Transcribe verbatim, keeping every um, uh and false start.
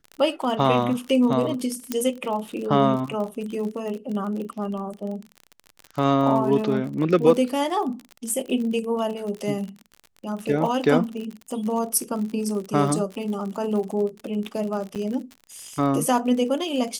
वही कॉर्पोरेट हाँ गिफ्टिंग हो गई ना, हाँ जिस जैसे ट्रॉफी हो गई, हाँ ट्रॉफी के ऊपर नाम लिखवाना होता है। हाँ, और वो तो है मतलब वो बहुत। देखा है ना, जैसे इंडिगो वाले होते हैं, या फिर क्या और क्या? कंपनी, सब बहुत सी कंपनीज होती हाँ है हाँ जो अपने नाम का लोगो प्रिंट करवाती है ना। हाँ जैसे आपने देखो ना,